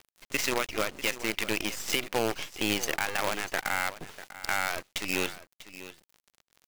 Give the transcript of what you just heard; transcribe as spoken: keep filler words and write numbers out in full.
this is what you are just need to do is simple is allow another app uh, to use to use